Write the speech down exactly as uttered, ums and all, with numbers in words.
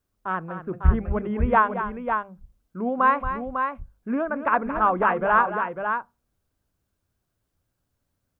อ่านหนังสือพิมพ์วันนี้หรือยังหรือยังรู้ไหมรู้ไหมเรื่องนั้นกลายเป็นข่าวใหญ่ไปแล้วใหญ่ไปแล้ว